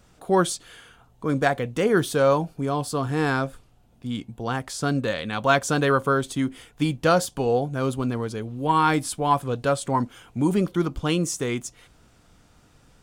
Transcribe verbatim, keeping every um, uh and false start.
Of course, going back a day or so, we also have the Black Sunday. Now, Black Sunday refers to the Dust Bowl. That was when there was a wide swath of a dust storm moving through the Plain States.